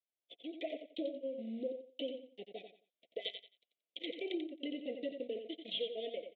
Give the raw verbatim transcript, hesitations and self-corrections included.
You guys don't know nothing about that. Ladies and gentlemen, this is your honor.